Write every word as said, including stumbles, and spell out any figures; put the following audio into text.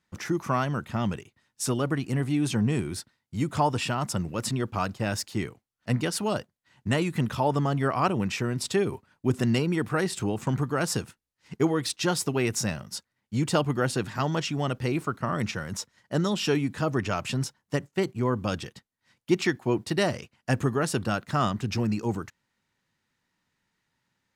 True crime or comedy, celebrity interviews or news, you call the shots on what's in your podcast queue. And guess what? Now you can call them on your auto insurance too with the Name Your Price tool from Progressive. It works just the way it sounds. You tell Progressive how much you want to pay for car insurance, and they'll show you coverage options that fit your budget. Get your quote today at progressive dot com to join the over